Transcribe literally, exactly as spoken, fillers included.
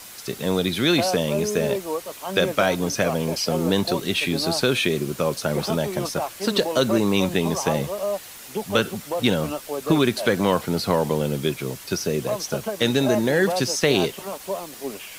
And what he's really saying is that that Biden was having some mental issues associated with Alzheimer's and that kind of stuff. Such an ugly, mean thing to say. But, you know, who would expect more from this horrible individual to say that stuff? And then the nerve to say it